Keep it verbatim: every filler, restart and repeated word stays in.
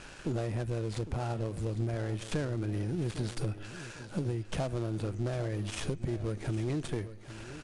they have that as a part of the marriage ceremony. This is the, the covenant of marriage that people are coming into.